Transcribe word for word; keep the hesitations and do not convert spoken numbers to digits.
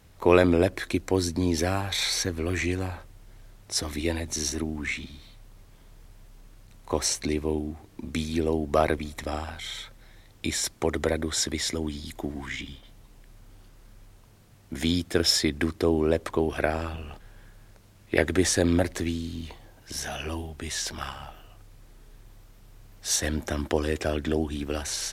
Kolem lebky pozdní zář se vložila, co věnec z růží. Kostlivou, bílou barví tvář i spod bradu svislou jí kůží. Vítr si dutou lebkou hrál, jak by se mrtvý z hlouby smál. Sem tam polétal dlouhý vlas